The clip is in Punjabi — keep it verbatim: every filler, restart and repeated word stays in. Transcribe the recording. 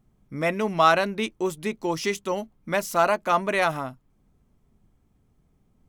ਮੈਨੂੰ ਮਾਰਨ ਦੀ ਉਸ ਦੀ ਕੋਸ਼ਿਸ਼ ਤੋਂ ਮੈਂ ਸਾਰਾ ਕੰਬ ਰਿਹਾ ਹਾਂ।